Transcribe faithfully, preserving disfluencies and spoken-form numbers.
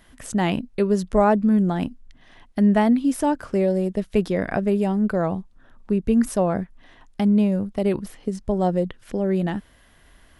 Next night it was broad moonlight, and then he saw clearly the figure of a young girl, weeping sore, and knew that it was his beloved Florina.